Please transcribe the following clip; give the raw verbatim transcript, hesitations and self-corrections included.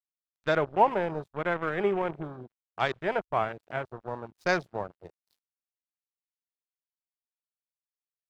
that a woman is whatever anyone who identifies as a woman says one is.